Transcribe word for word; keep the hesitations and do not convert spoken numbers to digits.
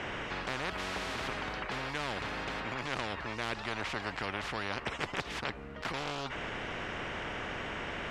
No, no, not gonna sugarcoat it for you. It's a cold